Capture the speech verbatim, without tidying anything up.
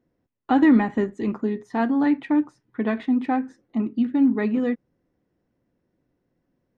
Other methods include satellite trucks, production trucks, and even regular